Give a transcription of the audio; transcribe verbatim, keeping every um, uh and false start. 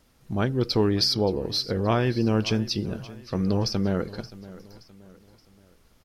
Migratory swallows arrive in Argentina from North America.